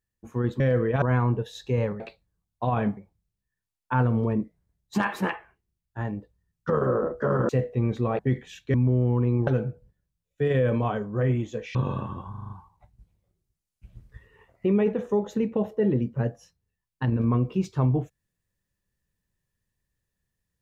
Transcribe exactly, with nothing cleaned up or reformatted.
for his Mary round of scary. I'm. Alan went snap snap and grr grr said things like big scary morning Alan, fear my razor. He made the frogs leap off their lily pads and the monkeys tumble.